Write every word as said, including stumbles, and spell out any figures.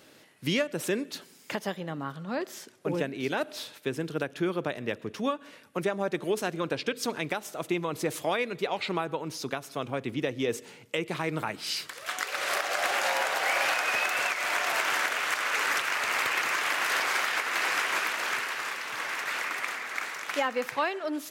Wir, das sind Katharina Marenholz und, und Jan Ehlert. Wir sind Redakteure bei N D R Kultur und wir haben heute großartige Unterstützung. Ein Gast, auf den wir uns sehr freuen und die auch schon mal bei uns zu Gast war und heute wieder hier ist, Elke Heidenreich. Ja, wir freuen uns